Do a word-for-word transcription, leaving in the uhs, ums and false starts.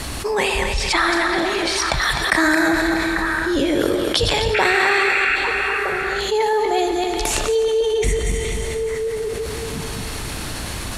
with darkness dot com, you can buy humanities.